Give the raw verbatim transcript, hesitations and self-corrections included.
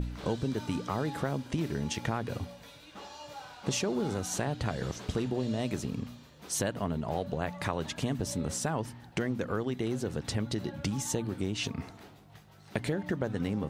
opened at the Ari Crowd Theater in Chicago. The show was a satire of Playboy magazine, set on an all-black college campus in the South during the early days of attempted desegregation. A character by the name of